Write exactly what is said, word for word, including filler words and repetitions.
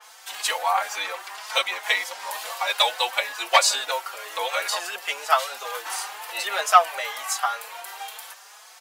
酒啊，还是有特别配什么东西，还是都都可以是万吃都可以，都可以。其实平常日都会吃，嗯、基本上每一餐